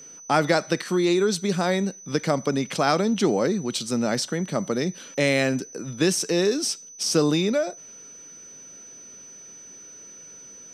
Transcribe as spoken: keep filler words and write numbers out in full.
I've got the creators behind the company Cloud and Joy, which is an ice cream company. And this is Selena